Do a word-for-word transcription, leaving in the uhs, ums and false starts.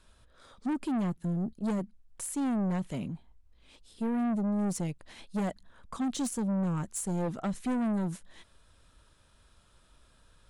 looking at them, yet seeing nothing, hearing the music, yet conscious of naught save a feeling of